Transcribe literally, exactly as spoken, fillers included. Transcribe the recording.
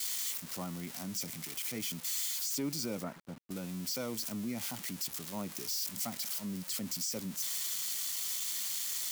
in primary and secondary education still deserve access to learning themselves, and we are happy to provide this. In fact, on the twenty-seventh